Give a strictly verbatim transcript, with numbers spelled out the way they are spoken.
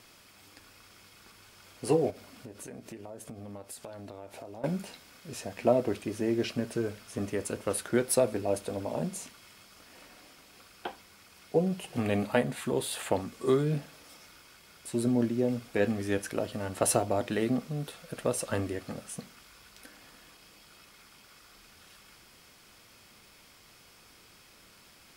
So, jetzt sind die Leisten Nummer zwei und drei verleimt. Ist ja klar, durch die Sägeschnitte sind die jetzt etwas kürzer wie Leiste Nummer eins. Und um den Einfluss vom Öl zu simulieren, werden wir sie jetzt gleich in ein Wasserbad legen und etwas einwirken lassen.